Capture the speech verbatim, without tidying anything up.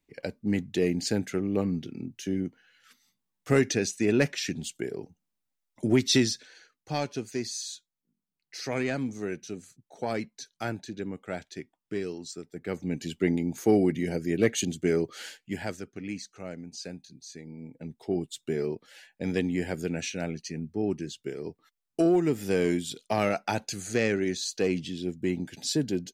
at midday in central London to protest the Elections Bill, which is part of this triumvirate of quite anti-democratic bills that the government is bringing forward. You have the Elections Bill, you have the Police Crime and Sentencing and Courts Bill, and then you have the Nationality and Borders Bill. All of those are at various stages of being considered,